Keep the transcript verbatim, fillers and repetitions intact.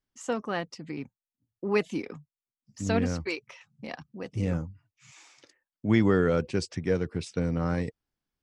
So glad to be with you, so to Yeah. speak. Yeah, with you. Yeah. We were, uh, just together, Krista and I